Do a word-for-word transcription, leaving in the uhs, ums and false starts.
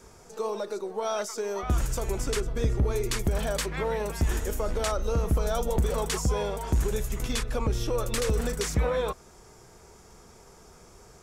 Go like a garage sale, talking to the big weight, even half a grams. If I got love for you, I won't be Uncle Sam. But if you keep coming short, little nigga scram.